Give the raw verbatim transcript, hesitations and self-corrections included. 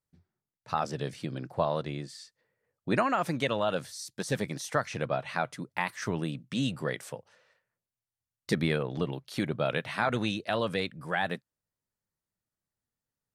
positive human qualities. We don't often get a lot of specific instruction about how to actually be grateful. To be a little cute about it, how do we elevate gratitude